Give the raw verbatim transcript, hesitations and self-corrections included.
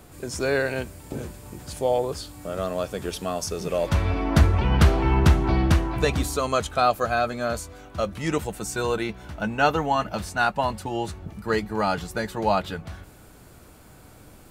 it's there and it, it, it's flawless. Right on. Well, I think your smile says it all. Thank you so much, Kyle, for having us. A beautiful facility. Another one of Snap-on Tools' great garages. Thanks for watching.